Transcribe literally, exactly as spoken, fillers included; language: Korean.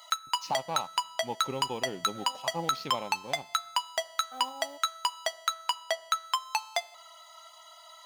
작아 뭐 그런 거를 너무 과감없이 말하는 거야.